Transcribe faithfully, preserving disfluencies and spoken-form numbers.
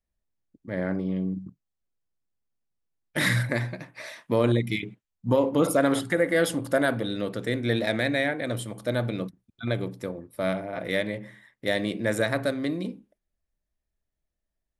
يعني بقول لك ايه، ب- بص انا مش كده كده مش مقتنع بالنقطتين للامانه، يعني انا مش مقتنع بالنقطتين اللي انا جبتهم، فيعني يعني نزاهه مني.